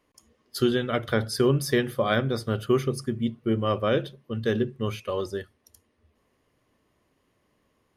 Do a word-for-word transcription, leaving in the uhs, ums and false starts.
Zu den Attraktionen zählen vor allem das Naturschutzgebiet Böhmerwald und der Lipno-Stausee.